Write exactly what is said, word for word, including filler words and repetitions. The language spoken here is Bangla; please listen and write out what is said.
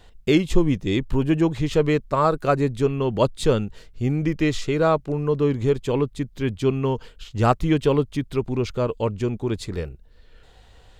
এই ছবিতে প্রযোজক হিসাবে তাঁর কাজের জন্য বচ্চন হিন্দিতে সেরা পূর্ণদৈর্ঘ্যের চলচ্চিত্রের জন্য জাতীয় চলচ্চিত্র পুরস্কার অর্জন করেছিলেন।